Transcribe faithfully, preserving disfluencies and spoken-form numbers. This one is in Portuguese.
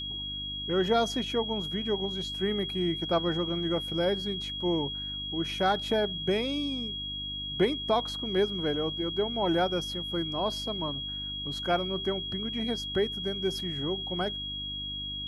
Eu já assisti alguns vídeos, alguns streamers que, que tava jogando League of Legends e, tipo, o chat é bem, bem tóxico mesmo, velho. Eu, eu dei uma olhada assim, eu falei, nossa, mano, os caras não tem um pingo de respeito dentro desse jogo, como é que